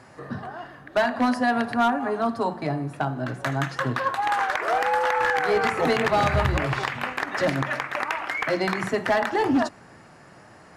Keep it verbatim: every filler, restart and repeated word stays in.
Ben konservatuvar ve nota okuyan insanlara sanatçılarım. Gerisi beni bağlamıyor canım. Hele lise terkler hiç